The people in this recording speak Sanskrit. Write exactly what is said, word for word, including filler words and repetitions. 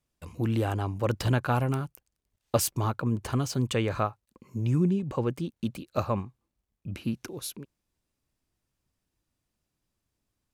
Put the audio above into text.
मूल्यानां वर्धनकारणात् अस्माकं धनसञ्चयः न्यूनीभवति इति अहं भीतोऽस्मि।